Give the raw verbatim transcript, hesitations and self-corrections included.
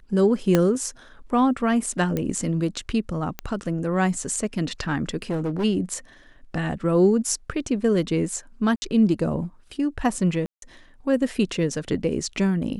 Low hills, broad rice valleys in which people are puddling the rice a second time to kill the weeds, bad roads, pretty villages, much indigo, few passengers were the features of the day's journey.